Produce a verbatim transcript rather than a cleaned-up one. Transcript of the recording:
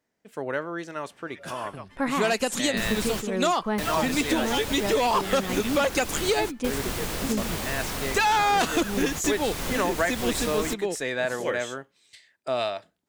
For whatever reason, I was pretty calm. Je vais à la quatrième, parce que je me sors. Non, fais demi-tour, fais demi-tour. Pas la quatrième. C'est bon. You know, rightfully so, you could say that or whatever. Uh,